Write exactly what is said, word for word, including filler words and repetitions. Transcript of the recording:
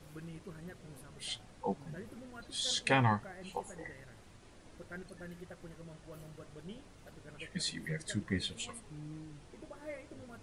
benih itu hanya pengusaha besar. Okay. Dan itu mematikan scanner software. Petani-petani kita punya kemampuan membuat benih, tapi karena you can see we have two pieces of software.